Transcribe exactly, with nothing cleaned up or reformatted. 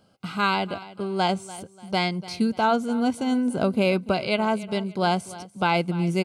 had less than two thousand listens, okay, but it has been blessed by the music